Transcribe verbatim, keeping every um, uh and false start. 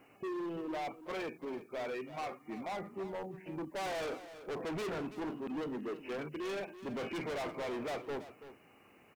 la prețul care e maxim, maximum și după aia o să vină în cursul lunii decembrie, după ce vor actualiza tot